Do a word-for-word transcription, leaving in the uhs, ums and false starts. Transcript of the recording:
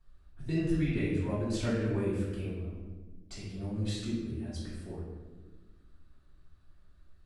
Within three days, Robin started away for Gainwell, taking only Stutely as before.